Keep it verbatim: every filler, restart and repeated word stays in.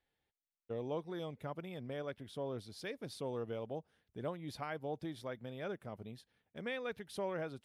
They're a locally owned company, and May Electric Solar is the safest solar available. They don't use high voltage like many other companies, and May Electric Solar has a